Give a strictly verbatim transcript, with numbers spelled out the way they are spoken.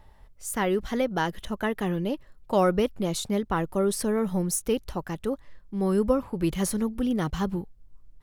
চাৰিওফালে বাঘ থকাৰ কাৰণে কৰবেট নেশ্যনেল পাৰ্কৰ ওচৰৰ হোমষ্টে'ত থকাটো ময়ো বৰ সুবিধাজনক বুলি নাভাবোঁ।